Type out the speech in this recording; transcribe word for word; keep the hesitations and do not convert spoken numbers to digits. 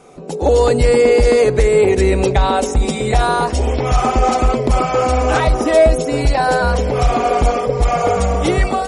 Onye berim gasia Nigeria